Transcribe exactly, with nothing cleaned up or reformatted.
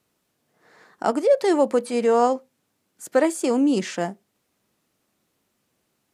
«А где ты его потерял?» – спросил Миша.